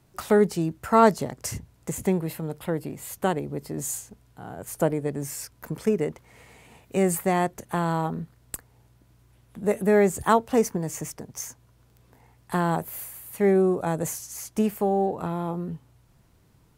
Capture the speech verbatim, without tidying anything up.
clergy project, distinguished from the clergy study, which is a study that is completed, is that um, th there is outplacement assistance uh, through uh, the Stiefel um,